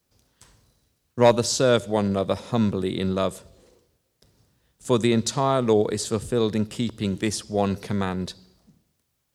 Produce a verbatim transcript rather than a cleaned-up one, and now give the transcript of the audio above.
Rather serve one another humbly in love. For the entire law is fulfilled in keeping this one command: